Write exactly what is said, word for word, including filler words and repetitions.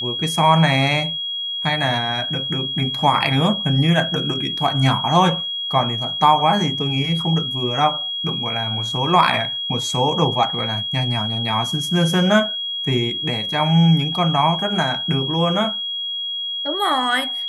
vừa cái son nè, hay là đựng được điện thoại nữa, hình như là đựng được điện thoại nhỏ thôi, còn điện thoại to quá thì tôi nghĩ không đựng vừa đâu, đựng gọi là một số loại một số đồ vật gọi là nhỏ nhỏ nhỏ nhỏ xinh xinh xinh á, thì để trong những con đó rất là được luôn á. Đúng rồi,